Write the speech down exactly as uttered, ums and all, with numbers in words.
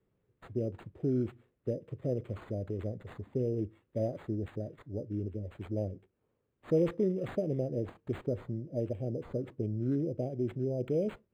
to be able to prove that Copernicus' ideas aren't just a theory, they actually reflect what the universe is like. So there's been a certain amount of discussion over how much Shakespeare knew about these new ideas.